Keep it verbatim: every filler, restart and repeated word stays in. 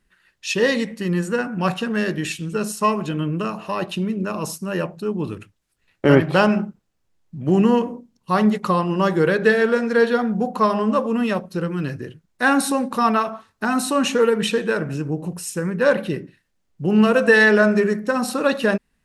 Şeye gittiğinizde, mahkemeye düştüğünüzde savcının da hakimin de aslında yaptığı budur. Yani Evet. ben bunu hangi kanuna göre değerlendireceğim? Bu kanunda bunun yaptırımı nedir? En son kana, en son şöyle bir şey der bizi hukuk sistemi, der ki bunları değerlendirdikten sonra kendi